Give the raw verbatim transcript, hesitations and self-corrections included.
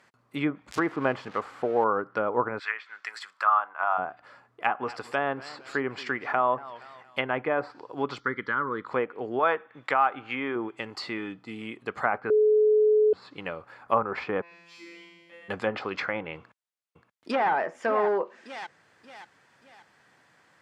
you briefly mentioned it before, the organization and things you've done, uh, Atlas Defense, Freedom Street Health, and I guess we'll just break it down really quick. What got you into the, the practice, you know, ownership, and eventually training? Yeah, so... Yeah, yeah.